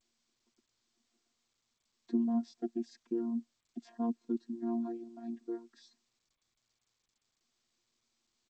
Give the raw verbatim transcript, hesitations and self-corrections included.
To master this skill, it's helpful to know how your mind works.